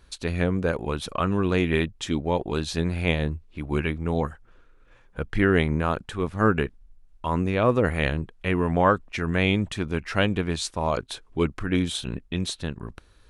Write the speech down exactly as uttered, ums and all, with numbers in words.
to him that was unrelated to what was in hand he would ignore, appearing not to have heard it. On the other hand, a remark germane to the trend of his thoughts would produce an instant reply.